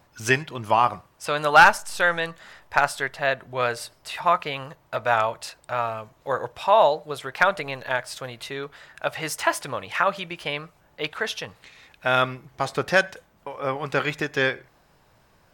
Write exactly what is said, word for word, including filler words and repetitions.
sind und waren. So in the last sermon, Pastor Ted was talking about, uh, or, or Paul was recounting in Acts twenty-two of his testimony, how he became a Christian. Ähm, Pastor Ted äh, unterrichtete